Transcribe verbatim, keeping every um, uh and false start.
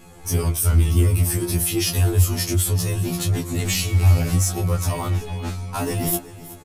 Der und familiär geführte vier Sterne Frühstückshotel liegt mitten im Skiparadies Obertauern. Alle lieben